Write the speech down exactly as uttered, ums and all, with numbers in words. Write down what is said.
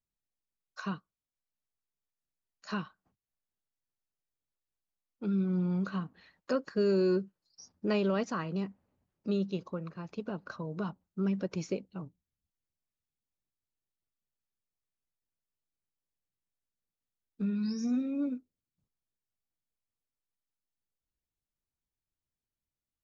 ค่ะค่ะอืมค่ะก็คือในร้อยสายเนี่ยมีกี่คนคะที่แบบเขาแบบไม่ปฏิเสธเราอืม